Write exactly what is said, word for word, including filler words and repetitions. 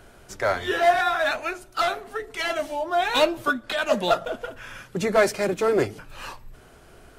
This guy. Yeah, that was unforgettable, man. Unforgettable. Would you guys care to join me?